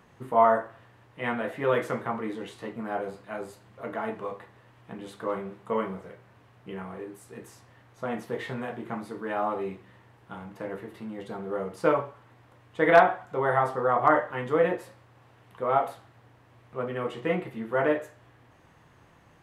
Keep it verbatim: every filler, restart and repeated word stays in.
too far, and I feel like some companies are just taking that as, as a guidebook and just going going with it. You know, it's it's science fiction that becomes a reality um, ten or fifteen years down the road. So check it out, The Warehouse by Rob Hart. I enjoyed it. Go out, let me know what you think if you've read it.